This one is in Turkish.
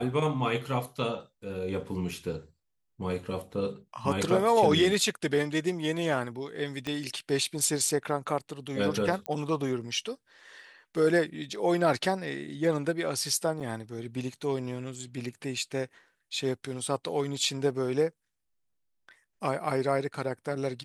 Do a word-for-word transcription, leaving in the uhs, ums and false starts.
Galiba Minecraft'ta e, yapılmıştı. Minecraft'ta Hatırlamıyorum Minecraft ama o için yeni miydi? çıktı. Benim dediğim yeni yani. Bu Nvidia ilk beş bin serisi ekran kartları Evet, duyururken evet. onu da duyurmuştu. Böyle oynarken e, yanında bir asistan, yani böyle birlikte oynuyorsunuz, birlikte işte şey yapıyorsunuz. Hatta oyun içinde böyle ay- ayrı ayrı karakterler